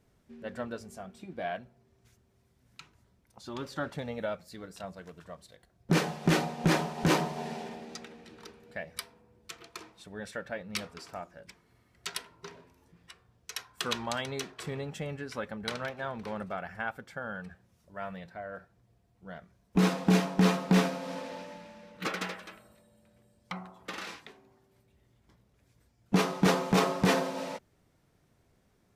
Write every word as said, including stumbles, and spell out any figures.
That drum doesn't sound too bad. So let's start tuning it up and see what it sounds like with the drumstick. Okay, so we're going to start tightening up this top head. For minute tuning changes like I'm doing right now, I'm going about a half a turn around the entire rem.